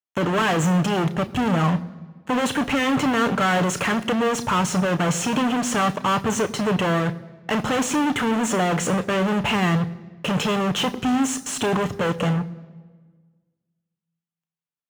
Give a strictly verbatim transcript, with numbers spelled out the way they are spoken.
It was, indeed, Peppino, who was preparing to mount guard as comfortably as possible by seating himself opposite to the door and placing between his legs an earthen pan containing chickpeas stewed with bacon.